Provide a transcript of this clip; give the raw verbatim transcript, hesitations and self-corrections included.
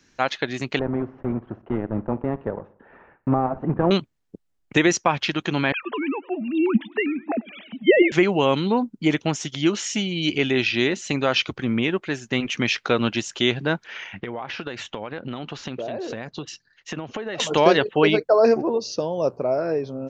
tática dizem que ele é meio centro-esquerda, então tem aquelas. Mas, então, teve esse partido que no México por muito tempo. E aí veio o AMLO e ele conseguiu se eleger, sendo acho que o primeiro presidente mexicano de esquerda, eu acho, da história, não tô cem por cento Sério? certo. Se não foi da Não, mas história, teve, teve foi aquela revolução lá atrás, né?